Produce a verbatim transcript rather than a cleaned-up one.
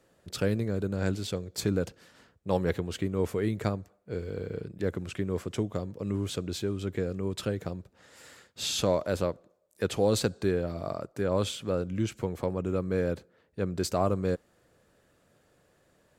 træninger i den her halvsæson, til at når jeg kan måske nå at få en kamp, øh, jeg kan måske nå at få to kamp, og nu, som det ser ud, så kan jeg nå tre kamp. Så altså, jeg tror også, at det, er, det har også været et lyspunkt for mig, det der med, at jamen, det starter med,